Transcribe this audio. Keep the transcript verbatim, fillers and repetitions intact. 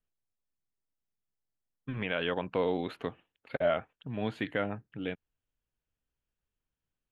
Mira, yo con todo gusto. O sea, música, le-